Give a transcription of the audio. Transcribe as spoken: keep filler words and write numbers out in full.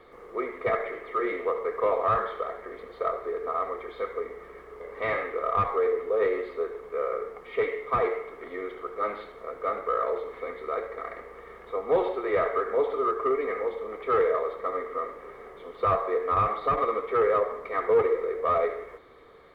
We've captured three what they call arms factories in South Vietnam, which are simply hand-operated uh, lathes that uh, shape pipe to be used for guns, uh, gun barrels and things of that kind. So most of the effort, most of the recruiting, and most of the material is coming from, from South Vietnam. Some of the material from Cambodia they buy